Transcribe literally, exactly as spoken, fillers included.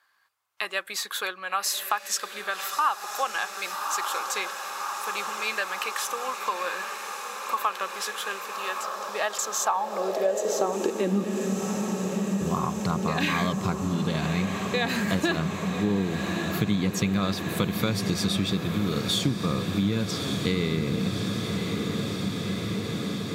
at jeg er biseksuel, men også faktisk at blive valgt fra på grund af min seksualitet. Fordi hun mente, at man kan ikke stole på, øh, på folk, der er biseksuelle, fordi at de vil altid savne noget, de vil altid savne det andet. Wow, der er bare ja. meget at pakke ud der, ikke? Ja. Altså, wow. Fordi jeg tænker også, for det første, så synes jeg, det lyder super weird. Øh,